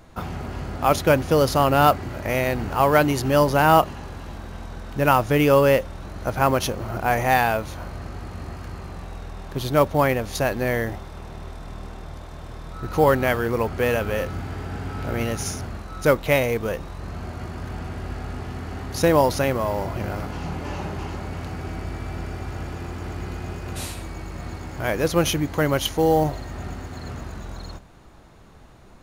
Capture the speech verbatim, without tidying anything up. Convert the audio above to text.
I'll just go ahead and fill this on up, and I'll run these mills out. Then I'll video it of how much I have, because there's no point of sitting there recording every little bit of it. I mean, it's it's okay, but same old, same old, you know. Alright, this one should be pretty much full.